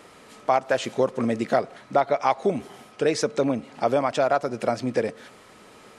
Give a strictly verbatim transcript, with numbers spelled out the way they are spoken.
partea și corpul medical. Dacă acum trei săptămâni avem acea rată de transmitere